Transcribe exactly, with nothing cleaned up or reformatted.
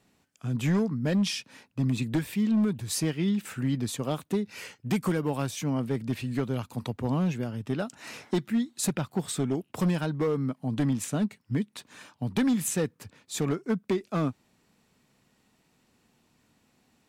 Un duo, Mensch, des musiques de films, de séries, fluides sur Arte, des collaborations avec des figures de l'art contemporain, je vais arrêter là. Et puis, ce parcours solo, premier album en deux mille cinq, Mut, en deux mille sept, sur le E P un,